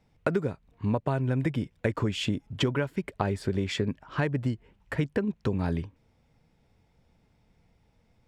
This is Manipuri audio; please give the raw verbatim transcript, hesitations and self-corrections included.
ꯑꯗꯨꯒ ꯃꯄꯥꯟ ꯂꯝꯗꯒꯤ ꯑꯩꯈꯣꯏꯁꯤ ꯖꯣꯒ꯭ꯔꯥꯐꯤꯛ ꯑꯥꯏꯁꯣꯂꯦꯁꯟ ꯍꯥꯏꯕꯗꯤ ꯈꯩꯇꯪ ꯇꯣꯉꯥꯜꯂꯤ꯫